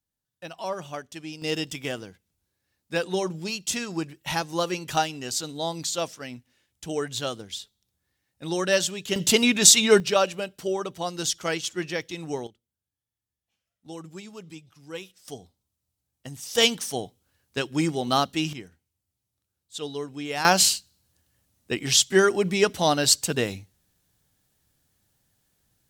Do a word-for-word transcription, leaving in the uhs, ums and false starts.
and our heart to be knitted together. That, Lord, we too would have loving kindness and long-suffering towards others. And Lord, as we continue to see your judgment poured upon this Christ-rejecting world, Lord, we would be grateful and thankful that we will not be here. So, Lord, we ask that your Spirit would be upon us today.